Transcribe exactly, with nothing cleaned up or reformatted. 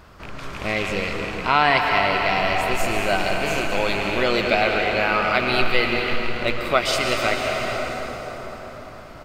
Is it? Okay, guys, this is uh, this is going really bad right now. I'm even like questioning if I